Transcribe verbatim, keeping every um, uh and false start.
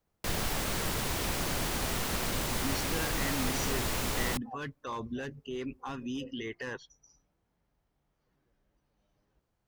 Mister and Missus Edward Tobler came a week later.